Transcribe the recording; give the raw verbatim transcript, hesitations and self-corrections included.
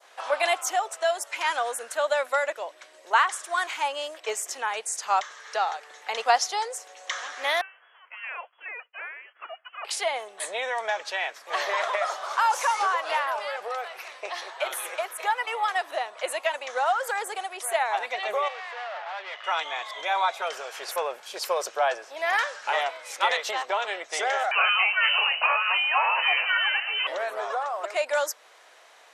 We're going to tilt those panels until they're vertical. Last one hanging is tonight's top dog. Any questions? No. Questions? And neither of them have a chance. Oh, come on now. It's, it's going to be one of them. Is it going to be Rose or is it going to be Sarah? I think it's going to be Sarah. That'll be a crying match. You got to watch Rose, though. She's full of, she's full of surprises. You know? Yeah. Not that she's done anything. Sarah. Okay, girls.